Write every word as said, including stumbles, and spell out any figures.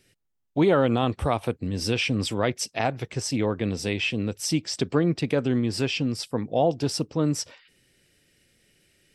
We are a nonprofit musicians' rights advocacy organization that seeks to bring together musicians from all disciplines